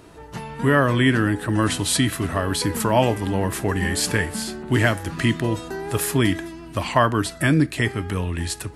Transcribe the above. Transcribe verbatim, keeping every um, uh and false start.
We are a leader in commercial seafood harvesting for all of the lower forty-eight states. We have the people, the fleet, the harbors, and the capabilities to